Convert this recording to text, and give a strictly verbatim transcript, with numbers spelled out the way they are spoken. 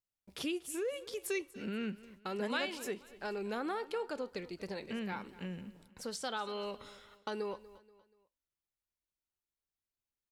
きついきつい、うん、あの前にあのなな教科取ってるって言ったじゃないですか、うんうん、そしたらもうあの